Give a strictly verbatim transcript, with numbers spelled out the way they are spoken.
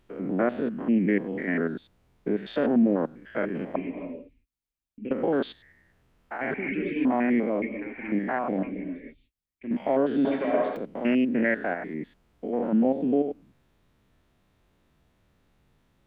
Method B nipple hangers. There's several more. Divorce. I can just mind you of an album. From horizontal steps to plain neck patties, or multiple